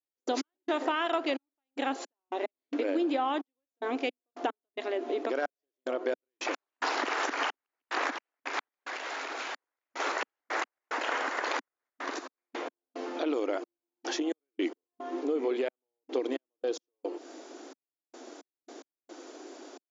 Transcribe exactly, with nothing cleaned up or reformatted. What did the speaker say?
Tomaggio Faro che non fa ingrassare. Beh. E quindi oggi è anche importante per le persone. Grazie signora Beatrice. Allora, signor Enrico, noi vogliamo, torniamo adesso